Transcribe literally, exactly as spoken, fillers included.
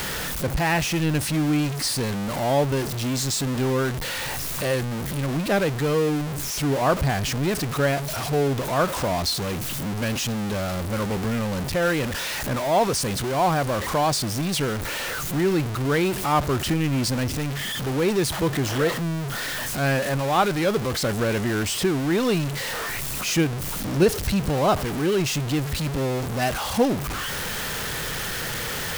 the Passion in a few weeks and all that Jesus endured. And, you know, we got to go through our passion. We have to grab hold our cross, like you mentioned, uh, Venerable Bruno Lanteri and, and all the saints. We all have our crosses. These are really great opportunities. And I think the way this book is written, uh, and a lot of the other books I've read of yours too, really should lift people up. It really should give people that hope